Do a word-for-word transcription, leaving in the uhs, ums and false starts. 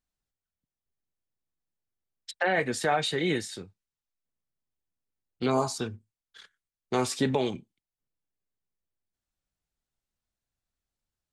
Sério, você acha isso? Nossa, nossa, que bom.